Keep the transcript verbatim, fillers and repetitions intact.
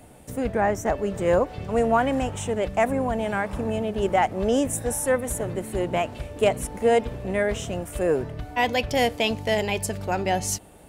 food drives that we do, and we want to make sure that everyone in our community that needs the service of the food bank gets good, nourishing food. I'd like to thank the Knights of Columbus